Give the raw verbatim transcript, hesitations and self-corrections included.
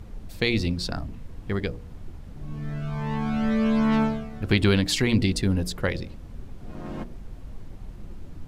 phasing sound. Here we go. If we do an extreme detune, it's crazy.